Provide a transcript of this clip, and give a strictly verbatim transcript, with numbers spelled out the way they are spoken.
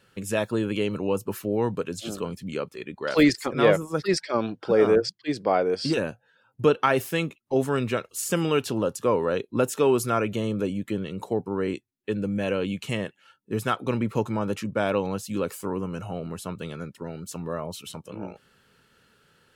exactly the game it was before, but it's just mm. going to be updated graphics. Please come, yeah, like, please come play huh. this. Please buy this. Yeah. But I think over in general, similar to Let's Go, right? Let's Go is not a game that you can incorporate in the meta. You can't, there's not going to be Pokemon that you battle unless you like throw them at home or something and then throw them somewhere else or something. Mm.